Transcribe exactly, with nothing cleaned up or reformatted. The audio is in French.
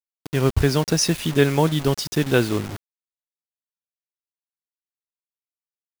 et représente assez fidèlement l'identité de la zone.